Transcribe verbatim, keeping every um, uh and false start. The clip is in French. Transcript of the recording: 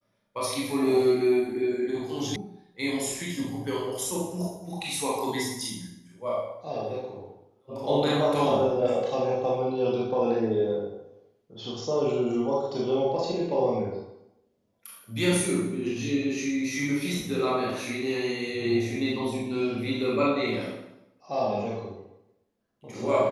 Parce qu'il faut le le le le congeler et ensuite le couper en morceaux pour pour qu'il soit comestible, tu vois? Ah Donc d'accord. en En tout même cas, à temps travers, à travers ta manière de parler euh, sur ça, je, je vois que tu es vraiment passionné par la mer. bien sûr, j'ai je suis je suis le fils de la mer. Je suis né je suis né dans une ville balnéaire, Ah d'accord. Donc tu ça, vois?